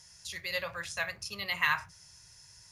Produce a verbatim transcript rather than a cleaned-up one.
distributed over seventeen and a half